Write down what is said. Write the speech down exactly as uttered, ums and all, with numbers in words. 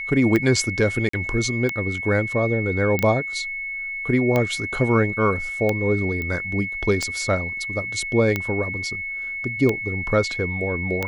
Could he witness the definite imprisonment of his grandfather in a narrow box? Could he watch the covering earth fall noisily in that bleak place of silence without displaying for Robinson the guilt that impressed him more and more?